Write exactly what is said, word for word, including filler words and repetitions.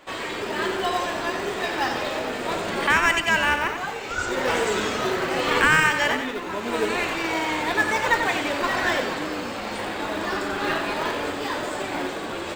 हवा निकाल हवा अगर